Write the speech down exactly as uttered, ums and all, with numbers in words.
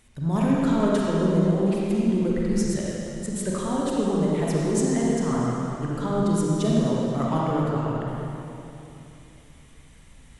The modern college for women only feebly reproduces it, since the college for women has arisen at a time when colleges in general are under a cloud.